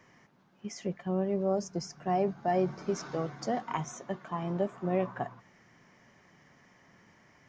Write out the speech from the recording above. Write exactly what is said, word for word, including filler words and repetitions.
His recovery was described by his daughter as a kind of miracle.